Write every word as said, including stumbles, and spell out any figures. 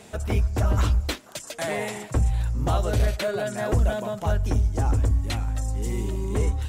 Tika, eh, mother kala na una bang pati, yeah, yeah, eh, eh.